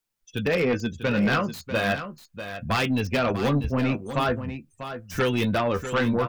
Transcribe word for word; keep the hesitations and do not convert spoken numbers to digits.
today, as it's been announced that Biden has got a one point eight five trillion dollars framework